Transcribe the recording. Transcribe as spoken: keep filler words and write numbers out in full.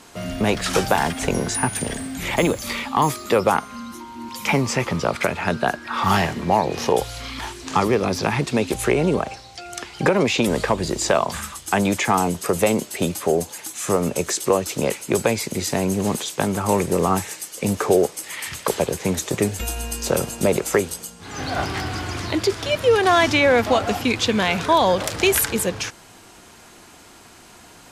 makes for bad things happening. Anyway, after about ten seconds after I'd had that higher moral thought, I realized that I had to make it free anyway. You've got a machine that copies itself, and you try and prevent people from exploiting it. You're basically saying you want to spend the whole of your life in court, got better things to do, so made it free. And to give you an idea of what the future may hold, this is a